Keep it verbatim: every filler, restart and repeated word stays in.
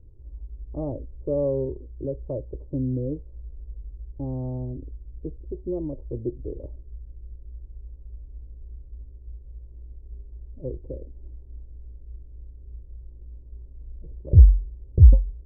Alright, so let's try fixing this. Um, it's, it's not much of a big deal. Okay. Let's play.